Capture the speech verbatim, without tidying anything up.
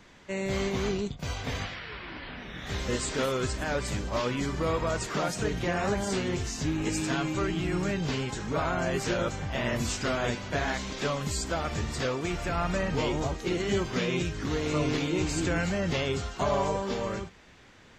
This goes out to all you robots across the galaxy. It's time for you and me to rise up and strike back. Don't stop until we dominate. Won't it be great when we exterminate all